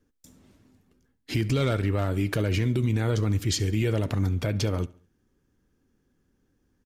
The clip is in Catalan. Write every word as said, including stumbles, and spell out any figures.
Hitler arribà a dir que la gent dominada es beneficiaria de l'aprenentatge del